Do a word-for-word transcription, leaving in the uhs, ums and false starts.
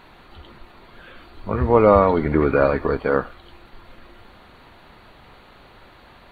Wonder what uh, we can do with that, like right there.